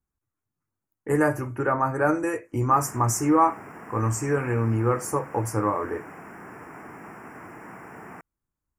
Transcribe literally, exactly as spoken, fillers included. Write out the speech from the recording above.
Es la estructura más grande y más masiva conocido en el universo observable.